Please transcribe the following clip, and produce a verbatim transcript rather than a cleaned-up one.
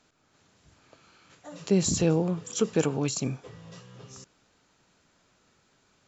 дсо супер восемь